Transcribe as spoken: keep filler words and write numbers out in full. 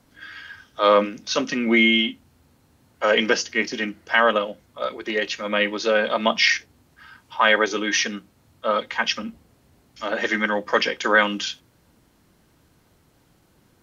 Um, something we uh, investigated in parallel uh, with the H M M A was a, a much higher resolution uh, catchment uh, heavy mineral project around